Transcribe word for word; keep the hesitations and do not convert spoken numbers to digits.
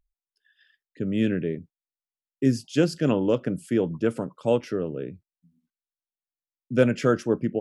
community is just going to look and feel different culturally than a church where people